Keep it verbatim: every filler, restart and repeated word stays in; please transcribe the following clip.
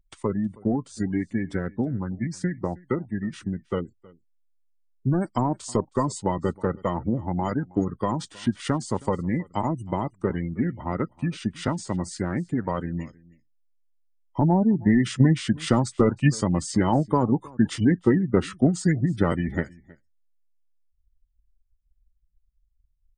फरीदकोट जिले के जैतून मंडी से डॉक्टर गिरीश मित्तल। मैं आप सबका स्वागत करता हूं हमारे पॉडकास्ट शिक्षा सफर में। आज बात करेंगे भारत की शिक्षा समस्याएं के बारे में। हमारे देश में शिक्षा स्तर की समस्याओं का रुख पिछले कई दशकों से ही जारी है।